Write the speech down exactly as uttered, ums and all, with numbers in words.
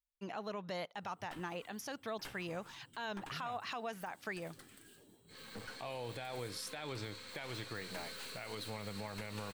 a little bit about that night. I'm so thrilled for you. Um, how how was that for you? Oh, that was that was a that was a great night. That was one of the more memorable